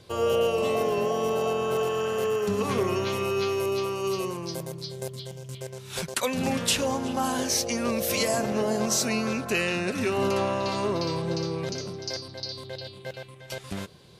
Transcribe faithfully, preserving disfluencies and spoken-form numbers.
con mucho más infierno en su interior.